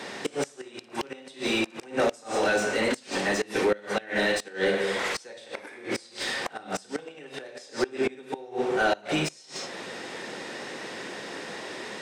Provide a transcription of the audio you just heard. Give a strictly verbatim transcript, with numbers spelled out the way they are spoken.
seamlessly put into the wind ensemble as an instrument, as if it were a clarinet or a section of flutes. Um, some really neat effects, a really beautiful uh, piece.